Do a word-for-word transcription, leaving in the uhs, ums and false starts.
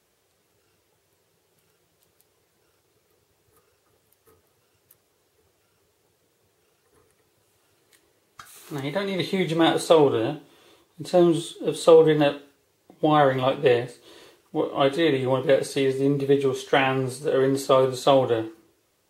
Now you don't need a huge amount of solder. In terms of soldering up wiring like this, what ideally you want to be able to see is the individual strands that are inside the solder.